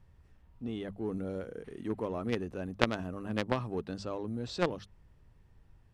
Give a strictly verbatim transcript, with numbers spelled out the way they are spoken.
Niin, ja kun Jukolaa mietitään, niin tämähän on hänen vahvuutensa ollut myös selostaa.